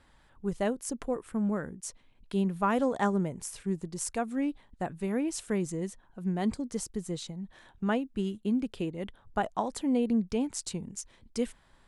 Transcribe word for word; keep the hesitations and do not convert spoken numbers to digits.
without support from words, gained vital elements through the discovery that various phases of mental disposition might be indicated by alternating dance tunes, diff-